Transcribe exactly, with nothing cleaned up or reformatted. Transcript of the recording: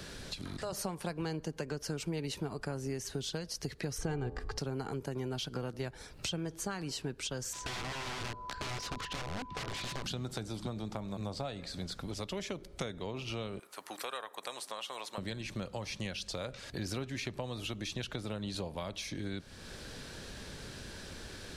To są fragmenty tego, co już mieliśmy okazję słyszeć, tych piosenek, które na antenie naszego radia przemycaliśmy przez rok słupszczany. Przemycać ze względu tam na, na za X, więc zaczęło się od tego, że to półtora roku temu z Tomaszem rozmawialiśmy o Śnieżce. Zrodził się pomysł, żeby Śnieżkę zrealizować.